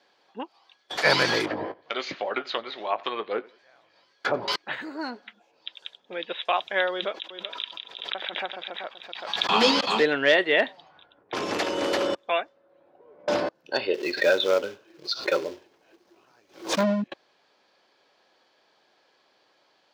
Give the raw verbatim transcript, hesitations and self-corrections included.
Emanating. I just farted, so I'm just wafting it about. Come on. Let me just swap here a wee bit. Wee bit. Feeling red, yeah? Alright. I hate these guys already. Let's kill them.